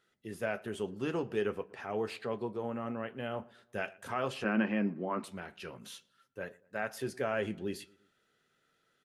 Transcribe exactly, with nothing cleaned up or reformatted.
is that there's a little bit of a power struggle going on right now, that Kyle Shanahan wants Mac Jones. That that's his guy. He believes